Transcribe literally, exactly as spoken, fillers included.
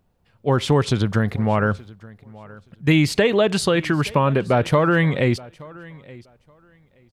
or sources of drinking water. The state legislature responded by chartering a